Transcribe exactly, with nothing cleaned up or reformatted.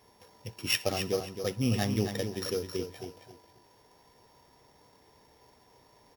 egy kis farangyos, vagy néhány jókedvű zöldéket.